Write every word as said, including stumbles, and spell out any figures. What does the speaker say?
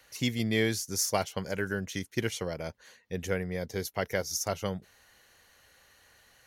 T V news. This is Slash Film editor in chief Peter Sciretta, and joining me on today's podcast is Slash Film